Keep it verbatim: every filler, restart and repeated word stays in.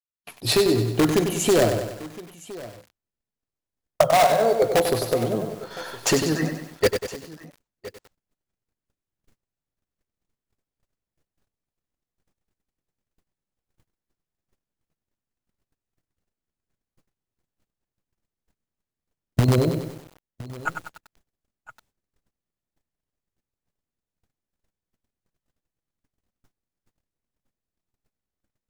Şey, döküntüsü yani. Döküntüsü yani. Ha evet, posası tabii canım. Çekirdek. Çekirdek. Hı-hı.